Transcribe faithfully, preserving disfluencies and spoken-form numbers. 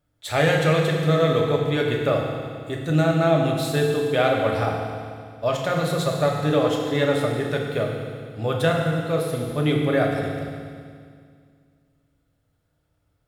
ଛାୟା ଚଳଚ୍ଚିତ୍ରର ଲୋକପ୍ରିୟ ଗୀତ 'ଇତ୍ନା ନା ମୁଝସେ ତୁ ପ୍ୟାର ବଢ଼ା' ଅଷ୍ଟାଦଶ ଶତାବ୍ଦୀର ଅଷ୍ଟ୍ରିଆର ସଙ୍ଗୀତଜ୍ଞ ମୋଜାର୍ଟଙ୍କ ସିମ୍ଫୋନି ଉପରେ ଆଧାରିତ।